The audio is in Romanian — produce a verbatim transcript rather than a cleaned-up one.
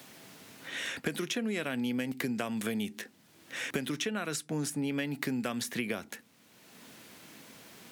Pentru ce nu era nimeni când am venit? Pentru ce n-a răspuns nimeni când am strigat?